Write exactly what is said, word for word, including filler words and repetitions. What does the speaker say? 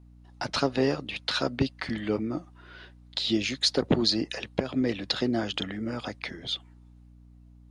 À travers du trabéculum qui est juxtaposé, elle permet le drainage de l'humeur aqueuse.